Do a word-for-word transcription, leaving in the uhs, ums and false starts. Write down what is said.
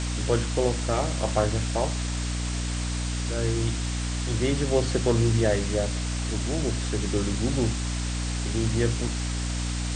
Você pode colocar a página falsa. Daí, em vez de você, quando enviar, enviar para o Google, para o servidor do Google, ele envia